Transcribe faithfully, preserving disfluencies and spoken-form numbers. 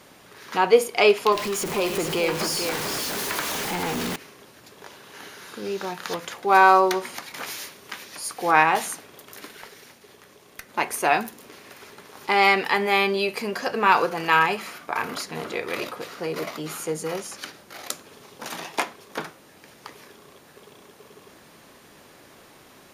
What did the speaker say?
Now this A four piece of paper gives um, three by four, twelve squares, like so. Um, and then you can cut them out with a knife, but I'm just going to do it really quickly with these scissors.